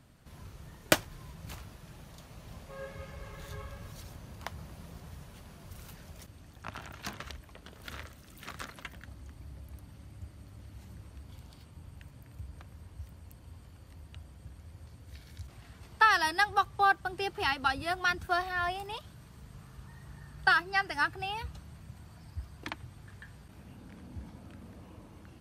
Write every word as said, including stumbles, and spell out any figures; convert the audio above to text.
là năng bọc bột bằng tiếp phải bỏ dương man phơi hơi ấy ní tỏ nhâm từng óc ní